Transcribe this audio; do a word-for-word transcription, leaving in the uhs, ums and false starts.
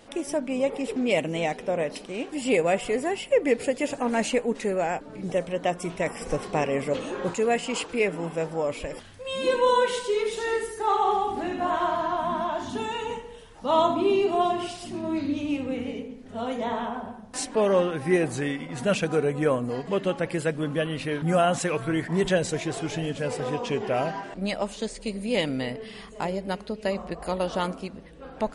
I sobie jakieś mierne aktoreczki wzięła się za siebie. Przecież ona się uczyła interpretacji tekstu w Paryżu. Uczyła się śpiewu we Włoszech. Miłości wszystko wybaczy, bo miłość mój miły to ja. Sporo wiedzy z naszego regionu, bo to takie zagłębianie się w niuanse, o których nieczęsto się słyszy, nieczęsto się czyta. Nie o wszystkich wiemy, a jednak tutaj koleżanki